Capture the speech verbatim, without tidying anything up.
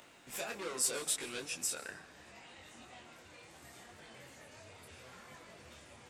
Fabulous Oaks Convention Center.